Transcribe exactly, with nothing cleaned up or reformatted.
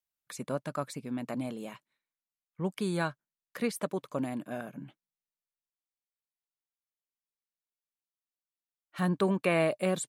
kaksituhattakaksikymmentäneljä. Lukija Krista Putkonen-Örn. Hän tunkee Ers